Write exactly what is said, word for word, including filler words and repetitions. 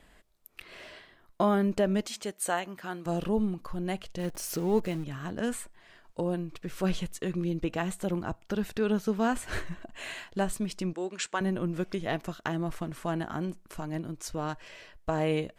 Und damit ich dir zeigen kann, warum Connected so genial ist, und bevor ich jetzt irgendwie in Begeisterung abdrifte oder sowas, lass mich den Bogen spannen und wirklich einfach einmal von vorne anfangen, und zwar bei